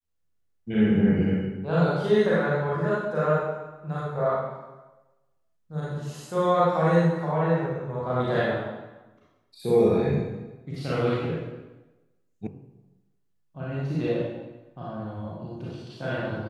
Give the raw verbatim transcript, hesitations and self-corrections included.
うんうんなんかケイタがなんか俺だったら、なんか、なんか人は変われん、変われるのかみたいなそうだね。言ってたの覚えてる。あれについて、あの、もっと聞きたいなと思っ